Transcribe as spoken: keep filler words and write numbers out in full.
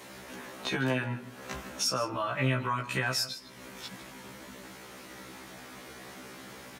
tune in some uh, A M broadcast.